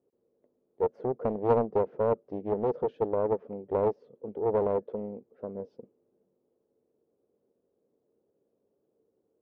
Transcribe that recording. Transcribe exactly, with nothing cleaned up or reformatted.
Dazu kann während der Fahrt die geometrische Lage von Gleis und Oberleitungen vermessen.